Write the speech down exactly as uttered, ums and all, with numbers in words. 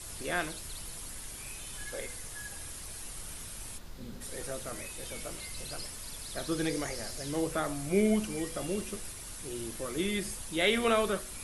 piano. Pues, exactamente, exactamente, exactamente. Ya tú tienes que imaginar. A mí me gusta mucho, me gusta mucho. Y Police. Y hay una otra